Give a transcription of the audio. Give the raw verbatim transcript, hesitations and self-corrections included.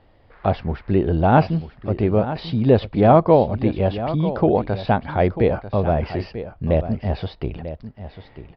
Rasmus Blædel Larsen, og det var Silas Bjerregaard og D R's pigekor, der sang Heiberg og Weisses Natten er så stille.